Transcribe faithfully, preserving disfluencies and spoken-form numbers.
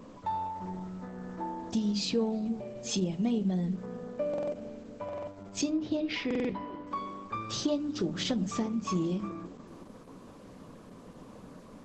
弟兄姐妹们，今天是天主圣三节，